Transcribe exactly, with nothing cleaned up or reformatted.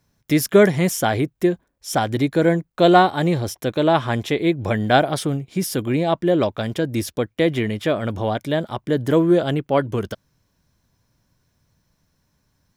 तिसगड हें साहित्य, सादरीकरण कला आनी हस्तकला हांचें एक भंडार आसून हीं सगळीं आपल्या लोकांच्या दिसपट्ट्या जिणेच्या अणभवांतल्यान आपलें द्रव्य आनी पोट भरतात.